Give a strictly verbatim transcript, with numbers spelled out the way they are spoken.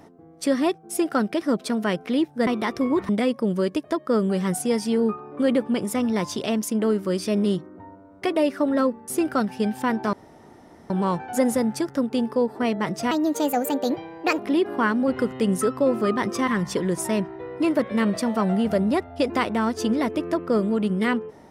Chưa hết, Shin còn kết hợp trong vài clip gần đây đã thu hút gần đây cùng với TikToker người Hàn Seoju, người được mệnh danh là chị em sinh đôi với Jennie. Cách đây không lâu, Shin còn khiến fan tò mò dần dần trước thông tin cô khoe bạn trai nhưng che giấu danh tính. Đoạn clip khóa môi cực tình giữa cô với bạn trai hàng triệu lượt xem. Nhân vật nằm trong vòng nghi vấn nhất hiện tại đó chính là TikToker Ngô Đình Nam.